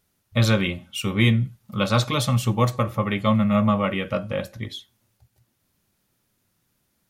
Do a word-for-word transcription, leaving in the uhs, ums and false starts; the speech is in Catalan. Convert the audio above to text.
És a dir, sovint, les ascles són suports per fabricar una enorme varietat d'estris.